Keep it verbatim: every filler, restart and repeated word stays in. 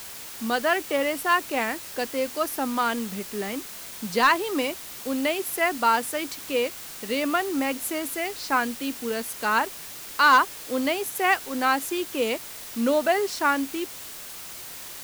mother टेरेसाकेँ कतेको सम्मान भेटलनि, जाहिमे उन्नैस सए बासठि के रेमन मैग्सेसे शान्ति पुरस्कार आ उन्नैस सए उनासी के नोबेल शान्ति